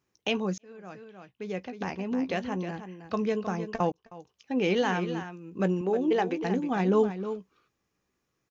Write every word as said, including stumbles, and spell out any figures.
Em hồi xưa rồi, bây giờ các bạn em muốn trở thành, à, công dân toàn cầu, có nghĩa là mình muốn đi làm việc tại nước ngoài luôn.